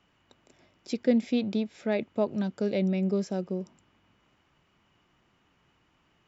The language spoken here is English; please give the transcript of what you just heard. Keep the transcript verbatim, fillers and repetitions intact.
Chicken Feet Deep Fried Pork Knuckle and Mango Sago